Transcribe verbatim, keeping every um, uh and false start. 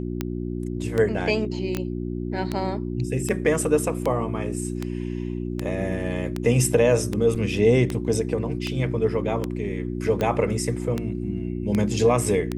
De verdade. Entendi. Aham. Não sei se você pensa dessa forma, mas é, tem estresse do mesmo jeito, coisa que eu não tinha quando eu jogava, porque jogar pra mim sempre foi um, um momento de lazer.